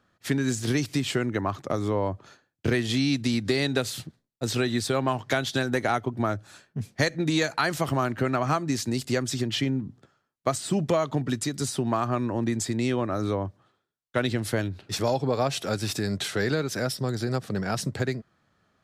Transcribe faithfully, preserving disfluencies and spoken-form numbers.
Ich finde, das ist richtig schön gemacht. Also Regie, die Ideen, das als Regisseur man auch ganz schnell denkt, ah, guck mal, hätten die einfach machen können, aber haben die es nicht. Die haben sich entschieden, was super Kompliziertes zu machen und Inszenierung, also kann ich empfehlen. Ich war auch überrascht, als ich den Trailer das erste Mal gesehen habe von dem ersten Paddington.